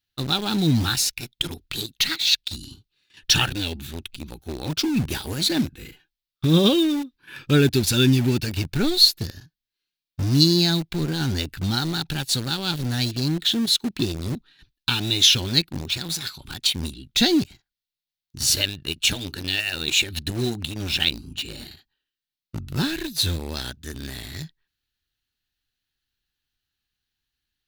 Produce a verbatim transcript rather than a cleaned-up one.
Dawała mu maskę trupiej czaszki, czarne obwódki wokół oczu i białe zęby. O, ale to wcale nie było takie proste. Mijał poranek, mama pracowała w największym skupieniu, a myszonek musiał zachować milczenie. Zęby ciągnęły się w długim rzędzie. Bardzo ładne,